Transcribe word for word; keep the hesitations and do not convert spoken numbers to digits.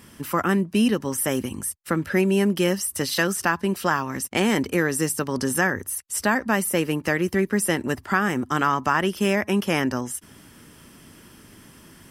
for unbeatable savings. From premium gifts to show-stopping flowers and irresistible desserts, start by saving thirty-three percent with Prime on all body care and candles.